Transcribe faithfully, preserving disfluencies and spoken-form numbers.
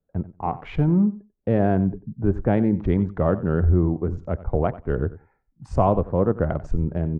an auction, and this guy named James Gardner, who was a collector, saw the photographs and, and